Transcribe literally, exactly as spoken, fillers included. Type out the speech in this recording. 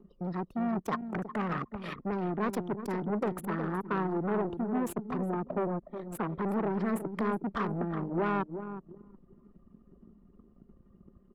นะคะที่จะประกาศในราชกิจจานุเบกษาไปเมื่อวันที่ยี่สิบธันวาคมสองพันห้าร้อยห้าสิบเก้าที่ผ่านมาว่า